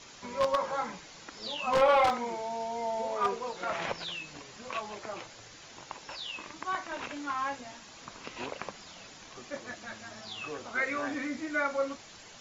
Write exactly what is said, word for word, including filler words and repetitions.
You're welcome. You are welcome. You are welcome. You are welcome. Good. Okay, you